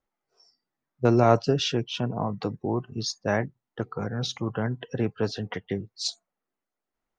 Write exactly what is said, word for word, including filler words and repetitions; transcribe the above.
The largest section of the board is that the current student representatives.